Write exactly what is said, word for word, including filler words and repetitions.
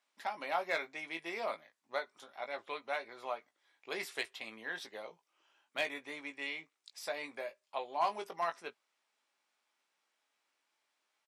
I mean, I got a D V D on it. But I'd have to look back. It was like at least fifteen years ago. Made a D V D saying that along with the Mark of the